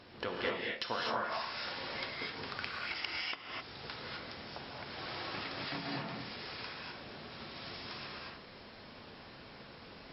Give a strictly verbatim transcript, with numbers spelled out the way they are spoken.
Don't get hit, Torque.